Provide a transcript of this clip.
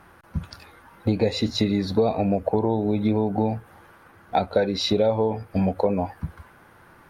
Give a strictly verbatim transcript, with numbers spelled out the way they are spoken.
rigashyikirizwa Umukuru w'Igihugu akarishyiraho umukono